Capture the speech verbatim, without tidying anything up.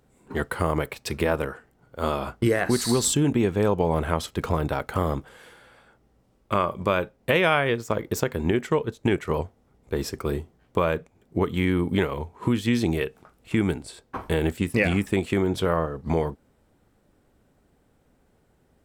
your comic together. Uh, yes. Which will soon be available on house of decline dot com. Uh, but A I is like, it's like a neutral, it's neutral, basically. But what you, you know, who's using it? Humans. And if you, th- yeah. do you think humans are more